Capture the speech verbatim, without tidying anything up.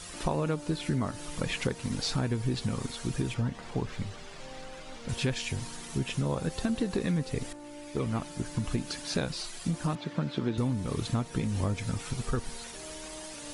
followed up this remark by striking the side of his nose with his right forefinger, a gesture which Noah attempted to imitate, though not with complete success, in consequence of his own nose not being large enough for the purpose.